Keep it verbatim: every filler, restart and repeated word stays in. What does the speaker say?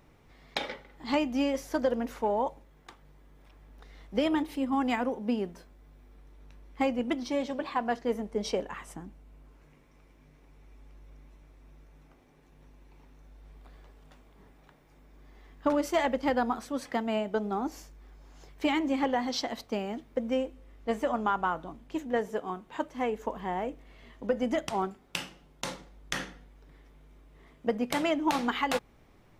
هيدي الصدر من فوق، دايما في هون عروق بيض، هيدي بالدجاج وبالحبش لازم تنشال احسن. هو ثاقبت هذا مقصوص كمان بالنص. في عندي هلا هالشقفتين بدي لزقهم مع بعضهم. كيف بلزقهم؟ بحط هاي فوق هاي وبدي دقهم. بدي كمان هون محل